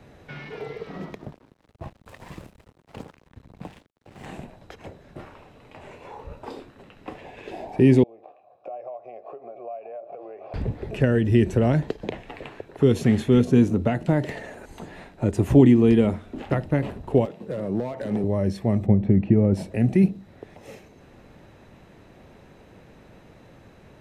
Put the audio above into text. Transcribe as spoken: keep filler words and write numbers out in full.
Here's all the day hiking equipment laid out that we carried here today. First things first, there's the backpack. Uh, it's a forty litre backpack, quite uh, light, only weighs one point two kilos empty.